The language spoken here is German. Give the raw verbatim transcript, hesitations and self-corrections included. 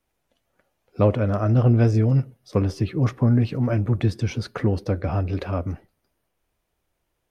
Laut einer anderen Version soll es sich ursprünglich um ein buddhistisches Kloster gehandelt haben.